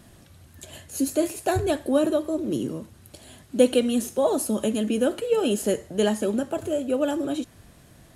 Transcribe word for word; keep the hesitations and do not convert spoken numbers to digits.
Si ustedes están de acuerdo conmigo de que mi esposo, en el video que yo hice de la segunda parte de yo volando una chicha,